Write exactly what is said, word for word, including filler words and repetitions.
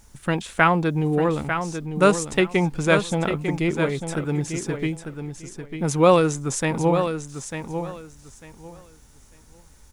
French founded New French Orleans, founded New thus Orleans, taking possession thus of the gateway to the Mississippi, to the Mississippi, as well as the Saint Lawrence.